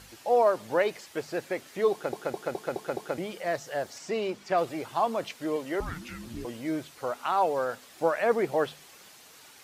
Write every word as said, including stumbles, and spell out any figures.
or brake-specific fuel con con con con con con B S F C tells you how much fuel your engine will use per hour for every horse